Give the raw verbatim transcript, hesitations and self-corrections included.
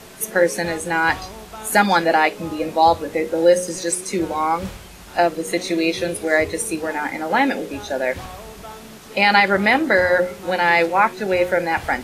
this person is not someone that I can be involved with. The list is just too long of the situations where I just see we're not in alignment with each other. And I remember when I walked away from that friendship,